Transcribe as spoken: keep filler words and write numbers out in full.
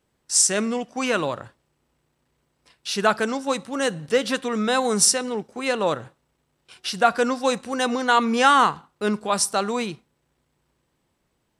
semnul cuielor. Și dacă nu voi pune degetul meu în semnul cuielor și dacă nu voi pune mâna mea în coasta lui,